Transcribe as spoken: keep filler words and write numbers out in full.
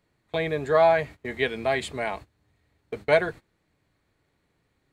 clean and dry, you'll get a nice mount. The better